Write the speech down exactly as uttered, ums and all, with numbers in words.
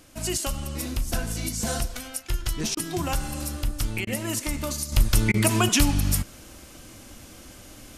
De chocolate et des biscuitos. Pick up my juice.